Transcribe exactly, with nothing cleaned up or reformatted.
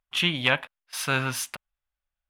či jak se stát